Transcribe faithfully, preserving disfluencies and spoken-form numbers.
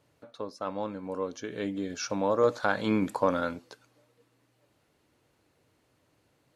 حتی زمان مراجعه شما را تعیین کنند